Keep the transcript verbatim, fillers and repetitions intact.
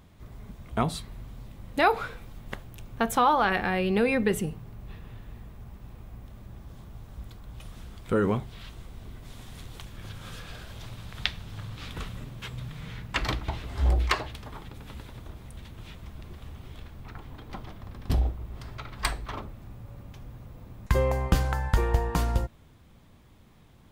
Else? No. That's all. I, I know you're busy. Very well.